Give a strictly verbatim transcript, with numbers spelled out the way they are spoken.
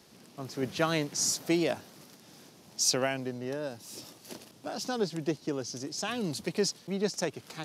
onto a giant sphere surrounding the Earth. That's not as ridiculous as it sounds, because if you just take a